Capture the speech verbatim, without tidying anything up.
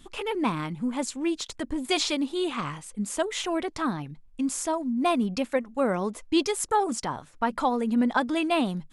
How can a man who has reached the position he has in so short a time, in so many different worlds, be disposed of by calling him an ugly name?